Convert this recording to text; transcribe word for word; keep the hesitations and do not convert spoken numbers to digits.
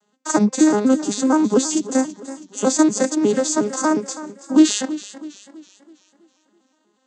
Antier lotissement possible, soixante-sept mille cent trente, Wish.